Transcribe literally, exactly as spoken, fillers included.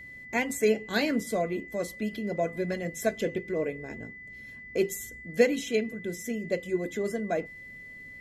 and say, I am sorry for speaking about women in such a deploring manner. It's very shameful to see that you were chosen by